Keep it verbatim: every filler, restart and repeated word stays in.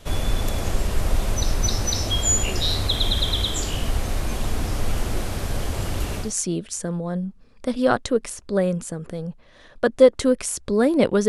Deceived someone, that he ought to explain something, but that to explain it was